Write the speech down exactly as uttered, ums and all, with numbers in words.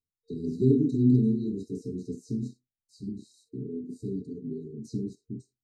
Das ist sehr gut dran, habe ich das, habe ich das ziemlich, ziemlich äh, gefällt und mir ziemlich gut